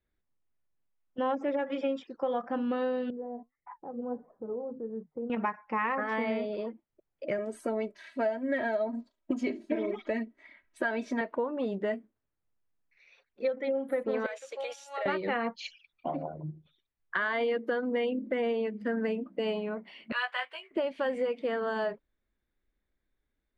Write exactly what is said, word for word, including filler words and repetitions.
Nossa, eu já vi gente que coloca manga, algumas frutas, assim, abacate, né? Ai, eu não sou muito fã, não, de fruta, principalmente na comida. Eu tenho um Sim, eu preconceito acho que é com estranho. abacate. Ai, eu também tenho, também tenho. Eu até tentei fazer aquela